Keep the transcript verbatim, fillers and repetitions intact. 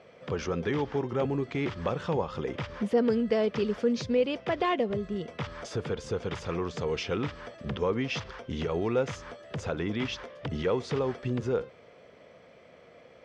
په ژوندیو پروګرامونو کې برخه واخلئ. زموږ د ټلیفون شمیرې په دا ډول دي: صفر صفر څلور سوه شل دوه ویشت یولس څلېرویشت یو سل او پنځه.